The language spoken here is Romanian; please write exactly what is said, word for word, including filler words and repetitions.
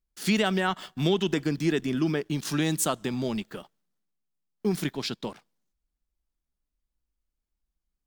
Firea mea, modul de gândire din lume, influența demonică. Înfricoșător.